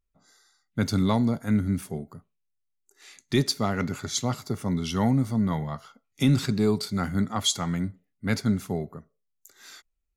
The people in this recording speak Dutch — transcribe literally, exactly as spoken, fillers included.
met hun landen en hun volken. Dit waren de geslachten van de zonen van Noach, ingedeeld naar hun afstamming met hun volken.